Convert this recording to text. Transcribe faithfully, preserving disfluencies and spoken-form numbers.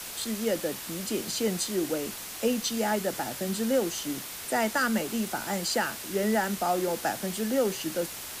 事业的体检限制为 A G I 的百分之六十，在大美丽法案下仍然保有百分之六十的